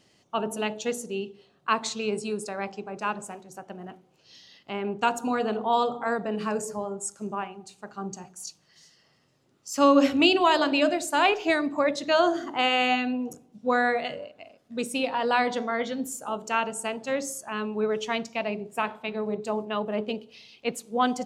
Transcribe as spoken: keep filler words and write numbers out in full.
of its electricity actually is used directly by data centers at the minute. Um, that's more than all urban households combined, for context. So meanwhile, on the other side, here in Portugal, um, we're, we see a large emergence of data centers. Um, we were trying to get an exact figure, we don't know, but I think it's one to